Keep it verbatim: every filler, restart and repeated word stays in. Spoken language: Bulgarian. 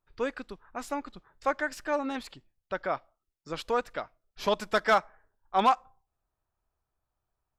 Той като, аз съм като, това как се казва на немски? Така. Защо е така? Защото е така. Ама...